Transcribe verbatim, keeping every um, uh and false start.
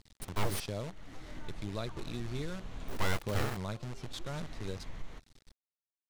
enjoy the show. If you like what you hear, go ahead and like and subscribe to this